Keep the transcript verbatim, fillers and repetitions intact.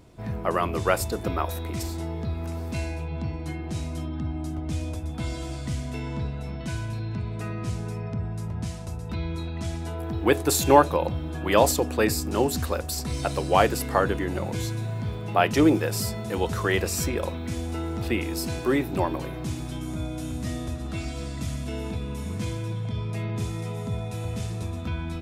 around the rest of the mouthpiece. With the snorkel, we also place nose clips at the widest part of your nose. By doing this, it will create a seal. Please breathe normally.